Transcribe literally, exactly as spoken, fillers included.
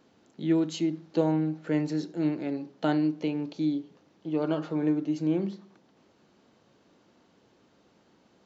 Yeo Cheow Tong, Francis Ng and Tan Teng Kee YOU Are not familiar with These Names